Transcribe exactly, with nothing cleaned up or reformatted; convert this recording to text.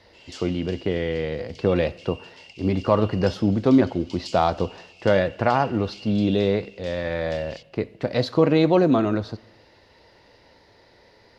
i suoi libri che, che ho letto, e mi ricordo che da subito mi ha conquistato, cioè tra lo stile eh, che cioè, è scorrevole ma non lo so.